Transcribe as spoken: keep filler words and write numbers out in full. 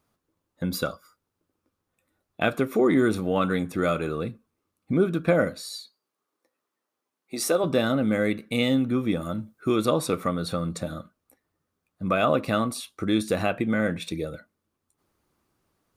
himself. After four years of wandering throughout Italy, he moved to Paris. He settled down and married Anne Gouvion, who was also from his hometown, and by all accounts produced a happy marriage together.